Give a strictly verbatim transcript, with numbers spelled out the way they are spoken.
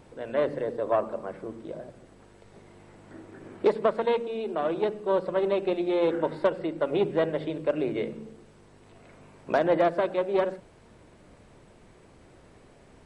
उन्हें नए सिरे से गौर करना शुरू किया है। इस मसले की नौइयत को समझने के लिए एक मुख्तसर सी तमहीद ज़हन नशीन कर लीजिए। मैंने जैसा कि अभी अर्ज